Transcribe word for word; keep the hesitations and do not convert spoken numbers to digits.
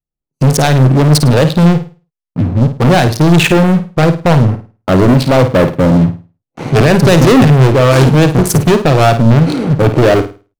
Ich muss sagen, mit ihr musst du rechnen. Mhm. Und ja, ich sehe dich schon weit kommen. Also nicht weit, weit kommen. Wir werden es gleich sehen, Henrik, aber ich will jetzt nicht zu viel verraten. Ne? Okay, alles.